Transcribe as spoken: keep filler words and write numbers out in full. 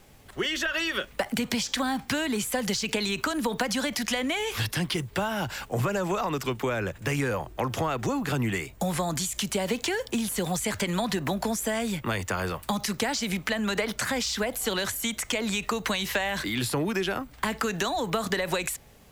Oui, j'arrive. Bah, dépêche-toi un peu, les soldes de chez Caliéco ne vont pas durer toute l'année. T'inquiète pas, on va l'avoir notre poêle. D'ailleurs, on le prend à bois ou granulé? On va en discuter avec eux, ils seront certainement de bons conseils. Ouais, t'as raison. En tout cas, j'ai vu plein de modèles très chouettes sur leur site caliéco point f r. Ils sont où déjà? À Caudan, au bord de la voie express.